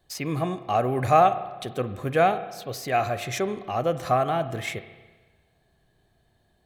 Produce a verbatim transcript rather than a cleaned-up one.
सिंहम् आरूढा चतुर्भुजा स्वस्याः शिशुम् आदधाना दृश्यते।